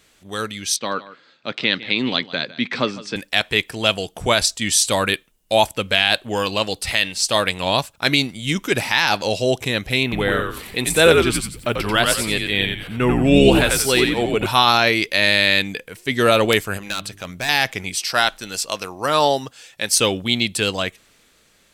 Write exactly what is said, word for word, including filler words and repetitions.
where do you start a campaign like that? Because it's an epic level quest, do you start it off the bat, we're level ten starting off? I mean, you could have a whole campaign where instead of just addressing it in Nerul has slayed Obed High and figure out a way for him not to come back and he's trapped in this other realm, and so we need to like